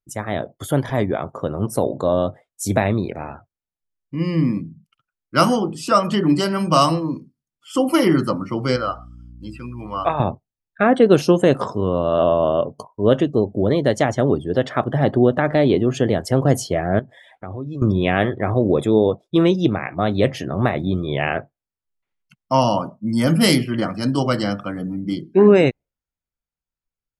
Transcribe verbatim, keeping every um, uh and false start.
家呀，不算太远，可能走个几百米吧。嗯，然后像这种健身房收费是怎么收费的？你清楚吗？啊，它这个收费和和这个国内的价钱我觉得差不太多，大概也就是两千块钱，然后一年，然后我就因为一买嘛，也只能买一年。哦，年费是两千多块钱合人民币。对。